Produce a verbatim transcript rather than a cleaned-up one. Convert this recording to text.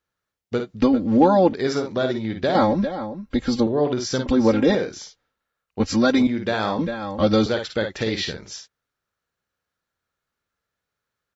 But the world isn't letting you down because the world is simply what it is. What's letting you down are those expectations.